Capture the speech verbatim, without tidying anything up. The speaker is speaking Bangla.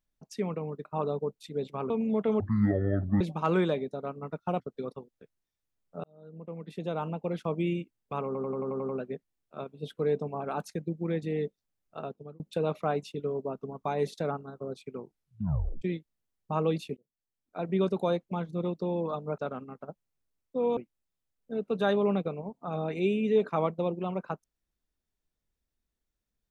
আছি মোটামুটি, খাওয়া দাওয়া করছি বেশ ভালো, মোটামুটি বেশ ভালোই লাগে। তার রান্নাটা খারাপ সত্যি কথা বলতে। আহ, মোটামুটি সে যা রান্না করে সবই ভালো লাগে। আহ, বিশেষ করে তোমার আজকে দুপুরে যে আহ, তোমার রূপচাঁদা ফ্রাই ছিল বা তোমার পায়েসটা রান্না করা ছিল, কিছুই ভালোই ছিল। আর বিগত কয়েক মাস ধরেও তো আমরা তার রান্নাটা তো তো যাই বলো না কেন, আহ, এই যে খাবার দাবার গুলো আমরা খাচ্ছি